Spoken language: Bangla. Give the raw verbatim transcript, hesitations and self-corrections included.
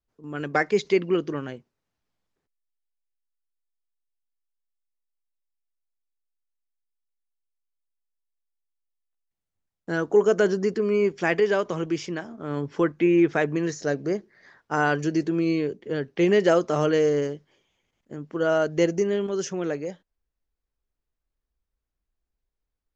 মানে বাকি স্টেটগুলোর তুলনায়? কলকাতা যদি তুমি ফ্লাইটে যাও তাহলে বেশি না, ফোরটি ফাইভ মিনিটস লাগবে। আর যদি তুমি ট্রেনে যাও তাহলে পুরা দেড় দিনের মতো সময় লাগে।